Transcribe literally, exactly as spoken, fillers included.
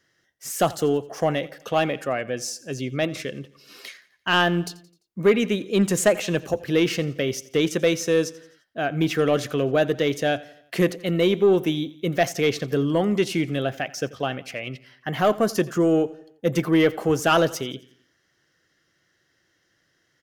subtle chronic climate drivers, as you've mentioned. And really the intersection of population-based databases, uh, meteorological or weather data, could enable the investigation of the longitudinal effects of climate change and help us to draw a degree of causality